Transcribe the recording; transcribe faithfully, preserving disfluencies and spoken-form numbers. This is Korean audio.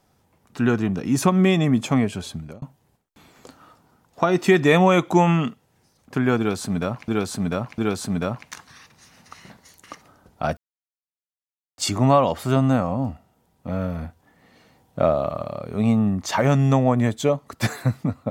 들려드립니다. 이선미 님이 청해 주셨습니다. 화이트의 네모의 꿈 들려드렸습니다. 드렸습니다. 드렸습니다. 아, 지구마을 없어졌네요. 예. 아, 여긴 자연농원이었죠? 그때